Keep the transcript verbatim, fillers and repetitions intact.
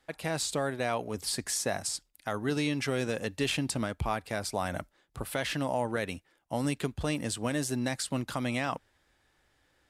Podcast started out with success. I really enjoy the addition to my podcast lineup. Professional already. Only complaint is when is the next one coming out?